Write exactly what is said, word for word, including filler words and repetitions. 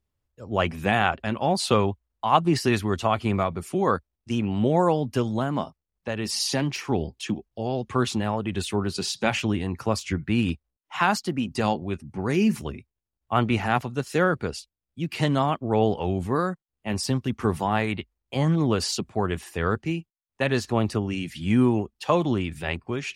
like that. And also, obviously, as we were talking about before, the moral dilemma that is central to all personality disorders, especially in cluster B, has to be dealt with bravely on behalf of the therapist. You cannot roll over and simply provide endless supportive therapy that is going to leave you totally vanquished